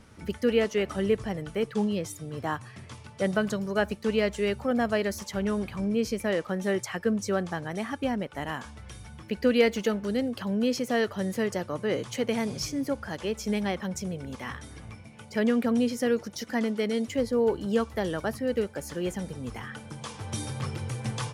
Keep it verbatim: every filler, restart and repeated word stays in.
빅토리아주에 건립하는 데 동의했습니다. 연방정부가 빅토리아주의 코로나 바이러스 전용 격리시설 건설 자금 지원 방안에 합의함에 따라 빅토리아주 정부는 격리시설 건설 작업을 최대한 신속하게 진행할 방침입니다. 전용 격리시설을 구축하는 데는 최소 이억 달러가 소요될 것으로 예상됩니다.